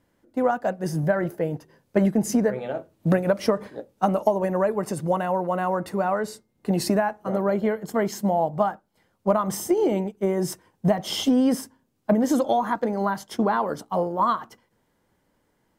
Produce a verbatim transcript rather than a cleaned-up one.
D-Rock, uh, this is very faint, but you can see that. Bring it up. Bring it up, sure. Yeah. On the, all the way on the right where it says one hour, one hour, two hours. Can you see that on right. the right here? It's very small, but what I'm seeing is that she's, I mean, this is all happening in the last two hours, a lot.